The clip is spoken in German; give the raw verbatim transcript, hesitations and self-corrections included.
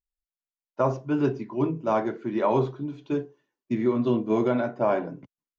Das bildet die Grundlage für die Auskünfte, die wir unseren Bürgern erteilen.